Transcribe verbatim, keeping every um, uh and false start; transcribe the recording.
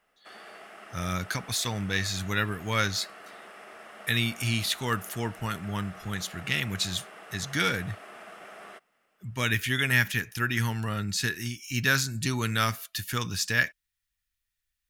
uh, a couple stolen bases, whatever it was. And he, he scored four point one points per game, which is, is good. But if you're going to have to hit thirty home runs, he, he doesn't do enough to fill the stat